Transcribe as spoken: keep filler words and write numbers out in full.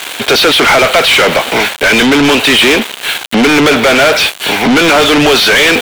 تسلسل حلقات الشعبة، يعني من المنتجين، من البنات، من هذو الموزعين،